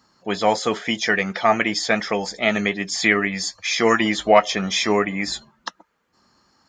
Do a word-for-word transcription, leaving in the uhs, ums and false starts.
was also featured in Comedy Central's animated series Shorty's Watchin' Shorties.